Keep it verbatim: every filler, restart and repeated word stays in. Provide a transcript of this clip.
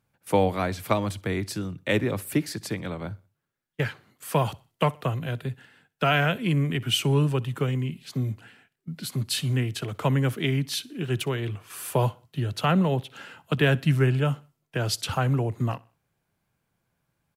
for at rejse frem og tilbage i tiden? Er det at fikse ting, eller hvad? Ja, for doktoren er det. Der er en episode, hvor de går ind i sådan, sådan teenage- eller coming-of-age-ritual for de her Time Lords, og det er, at de vælger deres Time Lord-navn.